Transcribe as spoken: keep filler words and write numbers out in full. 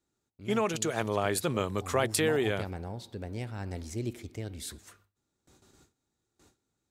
in order to analyze the murmur criteria.